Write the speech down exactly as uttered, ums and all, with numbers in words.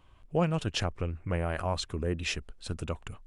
"Why not a chaplain, may I ask your ladyship?" said the doctor.